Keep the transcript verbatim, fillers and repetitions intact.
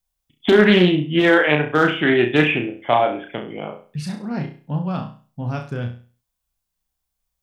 thirty-year anniversary edition of C O D is coming out. Is that right? Oh, wow. We'll have to